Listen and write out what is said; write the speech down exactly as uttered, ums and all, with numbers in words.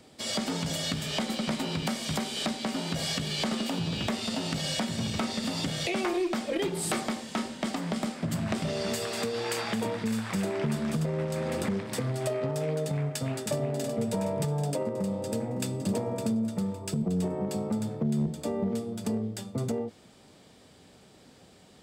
Erik Ritz.